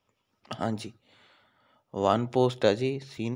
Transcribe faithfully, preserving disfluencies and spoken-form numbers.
हाँ जी, one post है जी, scene